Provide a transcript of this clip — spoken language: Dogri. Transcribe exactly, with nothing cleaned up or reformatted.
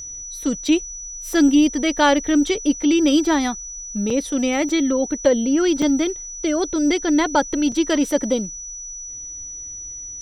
सुची। संगीत दे कार्यक्रम च इक्कली नेईं जाएआं। में सुनेआ ऐ जे लोक टल्ली होई जंदे न ते ओह् तुं'दे कन्नै बदतमीजी करी सकदे न।